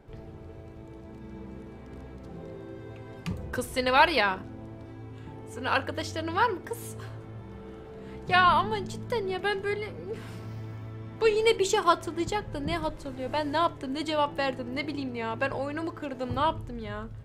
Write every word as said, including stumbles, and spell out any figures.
Kız seni var ya. Senin arkadaşların var mı kız? Ya ama cidden ya ben böyle... Bu yine bir şey hatırlayacak da ne hatırlıyor? Ben ne yaptım? Ne cevap verdim? Ne bileyim ya. Ben oyunumu kırdım. Ne yaptım ya?